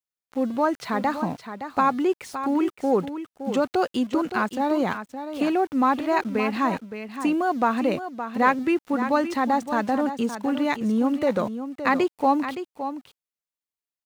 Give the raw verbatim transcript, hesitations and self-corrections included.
football ᱪᱷᱟᱰᱟ ᱦᱚᱸ public school code ᱡᱚᱛᱚ ᱤᱛᱩᱱ ᱟᱥᱲᱟ ᱨᱮᱭᱟᱜ ᱠᱷᱮᱞᱚᱸᱰ ᱢᱟᱴᱷ ᱨᱮᱭᱟᱜ ᱵᱮᱲᱦᱟᱭ ᱥᱤᱢᱟᱹ ᱵᱟᱦᱨᱮ ᱨᱟᱜᱽᱵᱤ ᱯᱷᱩᱴᱵᱚᱞ ᱪᱷᱟᱰᱟ ᱥᱟᱫᱷᱟᱨᱚᱱ ᱤᱥᱠᱩᱞ ᱨᱮᱭᱟᱜ ᱱᱤᱭᱚᱢ ᱛᱮᱫᱚ ᱟᱹᱰᱤ ᱠᱚᱢ